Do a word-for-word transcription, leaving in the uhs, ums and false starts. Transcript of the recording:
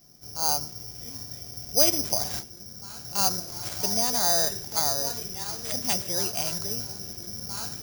um, waiting for him. Um, the men are are sometimes very angry,